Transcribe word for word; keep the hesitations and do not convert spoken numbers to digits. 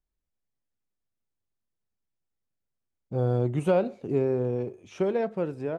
Ee, güzel. Ee, şöyle yaparız ya.